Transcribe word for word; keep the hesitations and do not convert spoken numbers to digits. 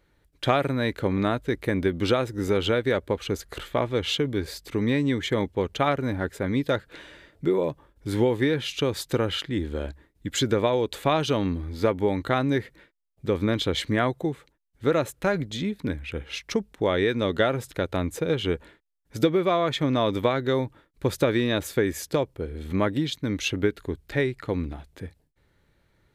czarnej komnaty, kiedy brzask zarzewia poprzez krwawe szyby strumienił się po czarnych aksamitach, było złowieszczo straszliwe i przydawało twarzom zabłąkanych do wnętrza śmiałków wyraz tak dziwny, że szczupła jednogarstka tancerzy zdobywała się na odwagę postawienia swej stopy w magicznym przybytku tej komnaty.